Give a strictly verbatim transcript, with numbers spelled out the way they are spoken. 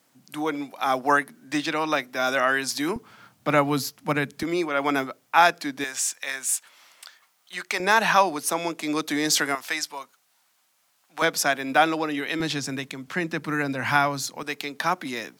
doing uh, work digital like the other artists do. But I was, what I, to me, what I want to add to this is you cannot help what someone can go to your Instagram, Facebook website and download one of your images and they can print it, put it in their house, or they can copy it.